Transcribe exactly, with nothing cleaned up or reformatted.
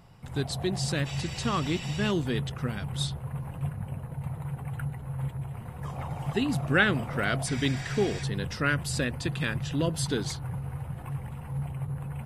that's been set to target velvet crabs. These brown crabs have been caught in a trap set to catch lobsters.